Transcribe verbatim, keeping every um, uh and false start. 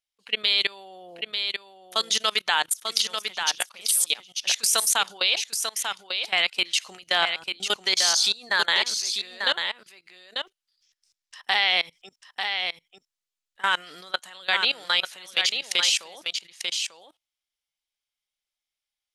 o primeiro, primeiro, falando de novidades, falando de novidades, já conhecia. Acho que o São Sarruê, acho que o São Sarruê, que era aquele de comida, era aquele de nordestina, comida, né, vegana, né, vegana. É, é, ah, não tá em lugar ah, nenhum, né, infelizmente ele fechou, infelizmente ele fechou.